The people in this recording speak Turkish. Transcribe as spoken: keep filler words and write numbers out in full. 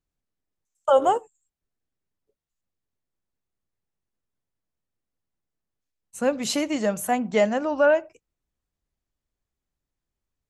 Sana sana bir şey diyeceğim. Sen genel olarak